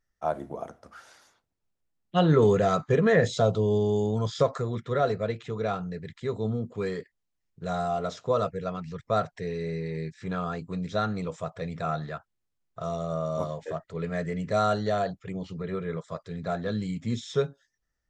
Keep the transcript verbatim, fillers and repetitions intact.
a riguardo. Allora, per me è stato uno shock culturale parecchio grande perché io comunque la, la scuola per la maggior parte fino ai quindici anni l'ho fatta in Italia. Eh, Ok, ho fatto le medie in Italia, il primo superiore l'ho fatto in Italia all'I T I S